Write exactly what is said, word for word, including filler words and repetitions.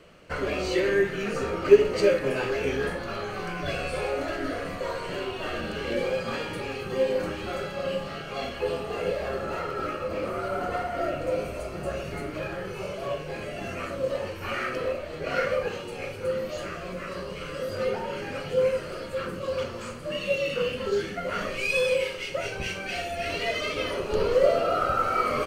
Sure, you's a good juggler, I hear.